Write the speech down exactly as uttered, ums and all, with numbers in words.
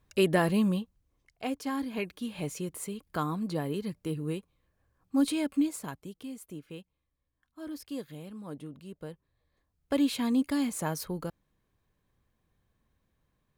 ادارے میں H R head کی حیثیت سے کام جاری رکھتے ہوئے مجھے اپنے ساتھی کے استعفے اور اس کی غیر موجودگی پر پریشانی کا احساس ہوگا۔